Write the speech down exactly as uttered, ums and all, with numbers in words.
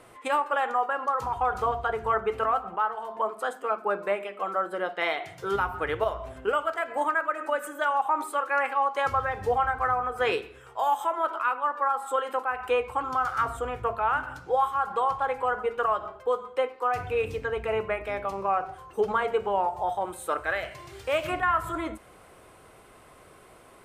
সেইসকলে নৱেম্বৰ মাহৰ দহ তাৰিখৰ ভিতৰত বাৰশ পঞ্চাছ টকাকৈ বেংক একাউণ্টৰ জৰিয়তে লাভ কৰিব। লগতে ঘোষণা কৰি কৈছে যে অসম চৰকাৰে শেহতীয়াভাৱে ঘোষণা কৰা অনুযায়ী অসমত আগৰ পৰা চলি থকা কেইখনমান আঁচনিৰ টকা অহা দহ তাৰিখৰ ভিতৰত প্ৰত্যেকগৰাকী হিতাধিকাৰী বেংক একাউণ্টত সোমাই দিব অসম চৰকাৰে। এইকেইটা আঁচনি